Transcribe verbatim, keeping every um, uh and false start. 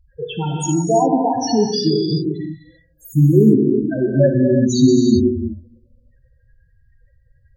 But trying to see why did that take you? For me, I went into